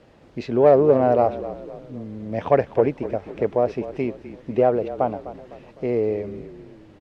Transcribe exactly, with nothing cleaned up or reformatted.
Y sin lugar a duda una de las mejores políticas que pueda existir de habla hispana. Eh,